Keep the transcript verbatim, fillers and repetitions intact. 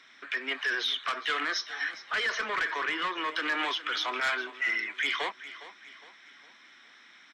pendiente de esos panteones. Ahí hacemos recorridos, no tenemos personal eh, fijo.